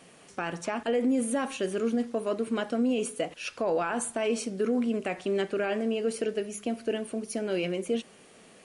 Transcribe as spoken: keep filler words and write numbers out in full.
wsparcia, ale nie zawsze z różnych powodów ma to miejsce. Szkoła staje się drugim takim naturalnym jego środowiskiem, w którym funkcjonuje, więc jeżeli